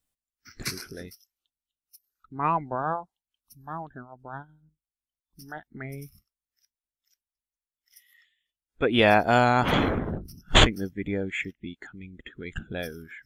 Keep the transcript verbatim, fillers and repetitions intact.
Truthfully. Come on, bro. Come on, Herobrine. Come at me. But yeah, uh, I think the video should be coming to a close